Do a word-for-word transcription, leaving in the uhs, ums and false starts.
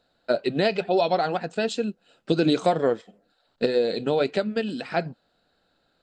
الناجح هو عباره عن واحد فاشل فضل يقرر آه، ان هو يكمل لحد